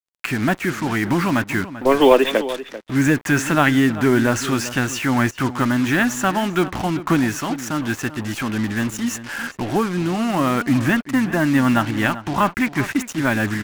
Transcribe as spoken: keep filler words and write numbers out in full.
Mathieu Fauré. Bonjour Mathieu. Bonjour Adéfat. Vous êtes salarié de l'association Estocom N G S. Avant de prendre connaissance hein, de cette édition deux mille vingt-six, revenons euh, une vingtaine d'années en arrière pour rappeler que le festival a vu le